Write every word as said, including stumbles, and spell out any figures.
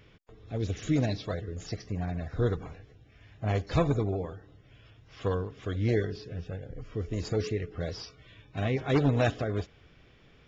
I was a freelance writer in sixty-nine. I heard about it. And I had covered the war for, for years as a, for the Associated Press. And I, I even left, I was